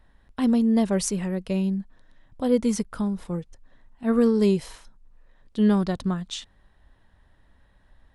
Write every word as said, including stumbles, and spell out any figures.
I might never see her again, but it is a comfort, a relief, to know that much.